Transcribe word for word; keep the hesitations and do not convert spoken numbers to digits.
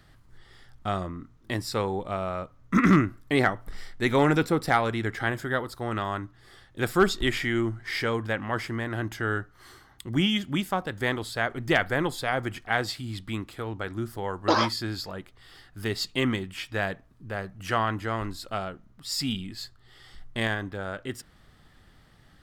Um, and so, uh, anyhow, they go into the totality. They're trying to figure out what's going on. The first issue showed that Martian Manhunter, we we thought that Vandal Savage, yeah, Vandal Savage, as he's being killed by Luthor, releases like this image that that John Jones uh, sees, and uh, it's